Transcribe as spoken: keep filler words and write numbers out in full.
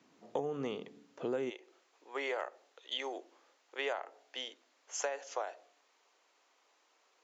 only play where you will be satisfied.